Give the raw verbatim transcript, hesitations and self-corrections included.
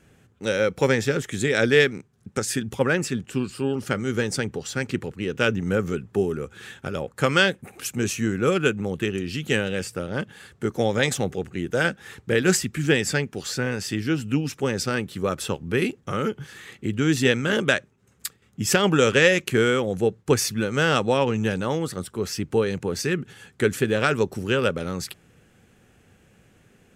euh, provincial, excusez, allait... Parce que le problème, c'est toujours le fameux vingt-cinq pour cent que les propriétaires d'immeubles ne veulent pas. Là. Alors, comment ce monsieur-là, là, de Montérégie, qui a un restaurant, peut convaincre son propriétaire? Bien là, c'est plus vingt-cinq pour cent, c'est juste douze virgule cinq qu'il va absorber, un. Et deuxièmement, bien, il semblerait qu'on va possiblement avoir une annonce, en tout cas, c'est pas impossible, que le fédéral va couvrir la balance.